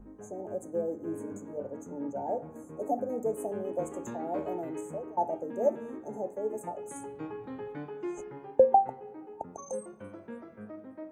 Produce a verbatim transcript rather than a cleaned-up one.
It's very easy to be able to change out. The company did send me this to try, and I'm so glad that they did, and hopefully this helps.